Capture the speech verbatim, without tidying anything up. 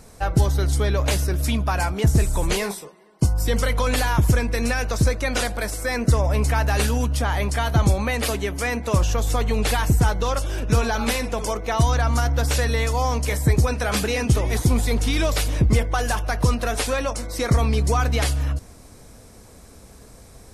La voz, el suelo es el fin, para mí es el comienzo. Siempre con la frente en alto, sé quién represento. En cada lucha, en cada momento y evento. Yo soy un cazador, lo lamento, porque ahora mato a ese león que se encuentra hambriento. Es un cien kilos, mi espalda está contra el suelo. Cierro mi guardia.